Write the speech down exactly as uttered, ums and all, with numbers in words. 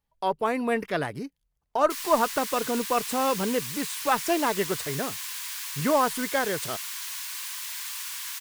अपोइन्टमेन्टका लागि अर्को हप्ता पर्खनुपर्छ भन्ने विश्वासै लागेको छैन। यो अस्वीकार्य छ।